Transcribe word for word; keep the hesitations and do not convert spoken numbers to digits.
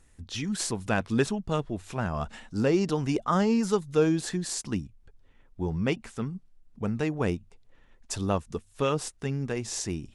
juice of that little purple flower laid on the eyes of those who sleep will make them, when they wake, to love the first thing they see.